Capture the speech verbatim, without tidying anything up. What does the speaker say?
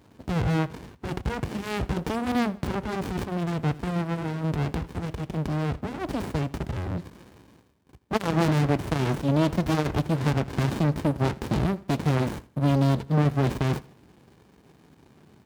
Uh, like, I do want to talk on social media about being overwhelmed, or I don't feel like I can do it. What would you say to them? Well, what I would say is you need to do it if you have a passion to work in, because we need more voices